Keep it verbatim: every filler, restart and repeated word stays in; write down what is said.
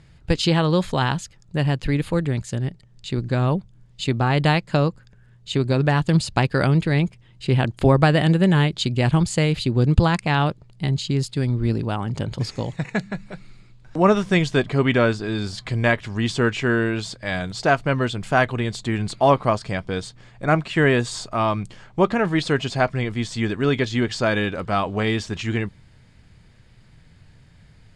But she had a little flask that had three to four drinks in it. She would go. She would buy a Diet Coke. She would go to the bathroom, spike her own drink. She had four by the end of the night. She'd get home safe. She wouldn't black out. And she is doing really well in dental school. One of the things that Coby does is connect researchers and staff members and faculty and students all across campus. And I'm curious, um, what kind of research is happening at V C U that really gets you excited about ways that you can